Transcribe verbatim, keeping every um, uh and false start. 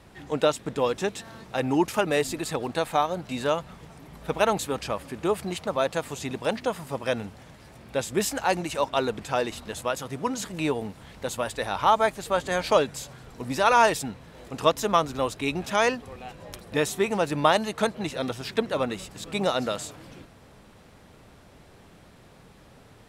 Und das bedeutet ein notfallmäßiges Herunterfahren dieser Verbrennungswirtschaft. Wir dürfen nicht mehr weiter fossile Brennstoffe verbrennen. Das wissen eigentlich auch alle Beteiligten. Das weiß auch die Bundesregierung. Das weiß der Herr Habeck, das weiß der Herr Scholz. Und wie sie alle heißen. Und trotzdem machen sie genau das Gegenteil. Deswegen, weil sie meinen, sie könnten nicht anders. Das stimmt aber nicht. Es ginge anders.